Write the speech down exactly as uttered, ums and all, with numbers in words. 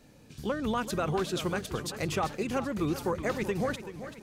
Learn lots about horses from experts and shop eight hundred booths for everything horse.